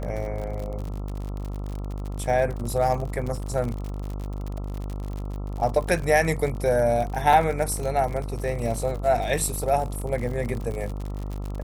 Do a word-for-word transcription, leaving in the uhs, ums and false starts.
آه، مش عارف بصراحة، ممكن مثلا اعتقد يعني كنت آه، هعمل نفس اللي انا عملته تاني، عشان انا عشت بصراحة طفولة جميلة جدا يعني.